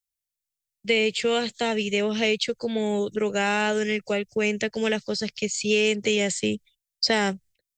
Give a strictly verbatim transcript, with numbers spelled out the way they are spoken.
De hecho, hasta videos ha hecho como drogado en el cual cuenta como las cosas que siente y así. O sea,